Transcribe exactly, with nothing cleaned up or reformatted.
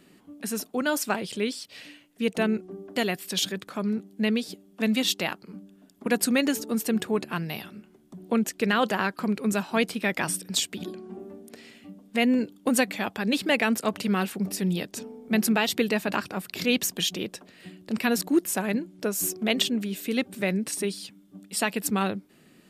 Es ist unausweichlich, wird dann der letzte Schritt kommen, nämlich wenn wir sterben oder zumindest uns dem Tod annähern. Und genau da kommt unser heutiger Gast ins Spiel. Wenn unser Körper nicht mehr ganz optimal funktioniert, wenn zum Beispiel der Verdacht auf Krebs besteht, dann kann es gut sein, dass Menschen wie Philipp Wendt sich, ich sage jetzt mal,